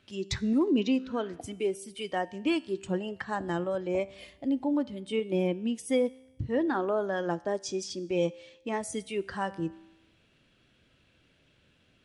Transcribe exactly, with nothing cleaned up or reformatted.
기 청용 미리 토를 집에 쓰주다 딘데기 졸린카 나로레 아니 공고 된주네 믹스 변나로라 락다치 신베 야스주 카기